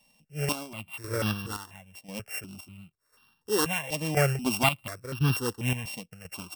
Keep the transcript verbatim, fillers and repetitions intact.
You know, like, you're not how this works, and, you know, not everyone was like that, but it's not like leadership in the church.